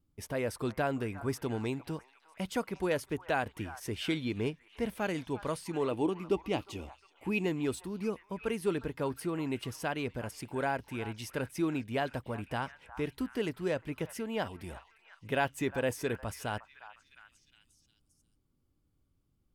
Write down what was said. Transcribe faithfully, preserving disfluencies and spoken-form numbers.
che stai ascoltando in questo momento è ciò che puoi aspettarti se scegli me per fare il tuo prossimo lavoro di doppiaggio. Qui nel mio studio ho preso le precauzioni necessarie per assicurarti registrazioni di alta qualità per tutte le tue applicazioni audio. Grazie per essere passato.